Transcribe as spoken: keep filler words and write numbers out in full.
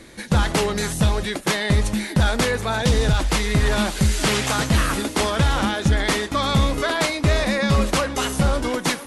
da comissão de frente da mesma hierarquia. Muita garra e coragem, com fé em Deus, foi passando de